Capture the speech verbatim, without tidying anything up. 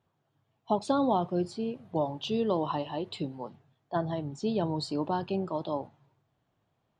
學生話佢知皇珠路係喺屯門，但係唔知有無小巴經嗰度